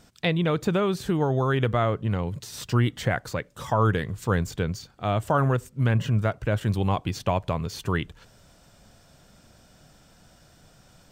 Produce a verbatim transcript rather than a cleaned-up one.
And, you know, to those who are worried about, you know, street checks like carding, for instance, uh, Farnworth mentioned that pedestrians will not be stopped on the street.